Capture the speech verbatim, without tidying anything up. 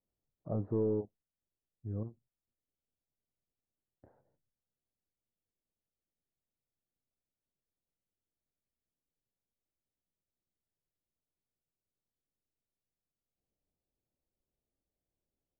Also, ja.